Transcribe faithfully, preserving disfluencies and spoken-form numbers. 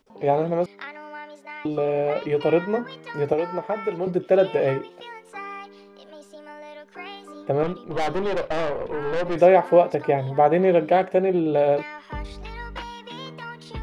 يعني إحنا مثلًا ال يطاردنا يطاردنا حد لمدة تلات دقايق. تمام، وبعدين ير آه، اللي هو بيضيّع في وقتك يعني، وبعدين يرجّعك تاني ل